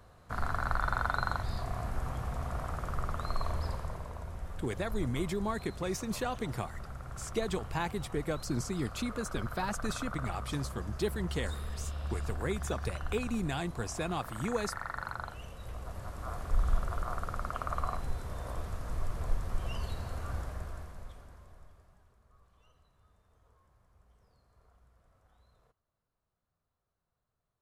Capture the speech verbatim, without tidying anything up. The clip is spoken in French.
With every major marketplace and shopping cart. Schedule package pickups and see your cheapest and fastest shipping options from different carriers. With the rates up to eighty-nine percent off U S